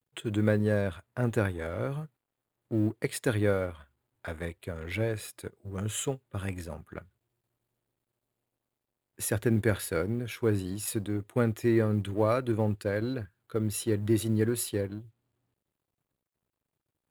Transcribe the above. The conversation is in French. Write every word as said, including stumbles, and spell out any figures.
de manière intérieure ou extérieure, avec un geste ou un son par exemple. Certaines personnes choisissent de pointer un doigt devant elles, comme si elles désignaient le ciel.